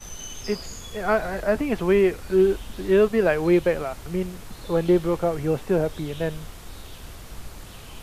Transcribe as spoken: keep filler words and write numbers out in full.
it's I I think it's way it'll be like way back lah. I mean when they broke up he was still happy, and then